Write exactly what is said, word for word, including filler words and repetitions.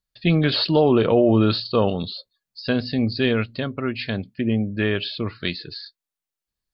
Finger slowly over the stones, sensing their temperature and feeling their surfaces.